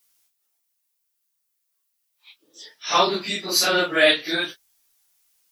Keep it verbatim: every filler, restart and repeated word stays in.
How do people celebrate good